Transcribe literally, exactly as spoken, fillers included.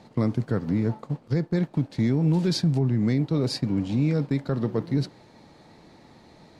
transplante cardíaco repercutiu no desenvolvimento da cirurgia de cardiopatias.